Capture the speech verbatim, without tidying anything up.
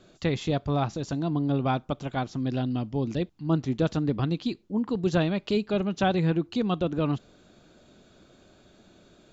टेसिया पलाससँग मंगलबार पत्रकार सम्मेलनमा बोल्दै मन्त्री डटनले भने कि उनको बुझाइमा केही कर्मचारीहरू के मद्दत गर्न